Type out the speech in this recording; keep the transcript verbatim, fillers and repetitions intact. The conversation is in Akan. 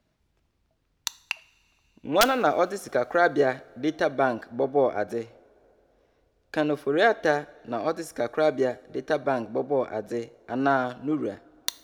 Nwana na ɔde sikakorabea data bank bɔbɔ adze. Kanoforiata na ɔde sikakorabea data bank bɔbɔ adze ana nowura.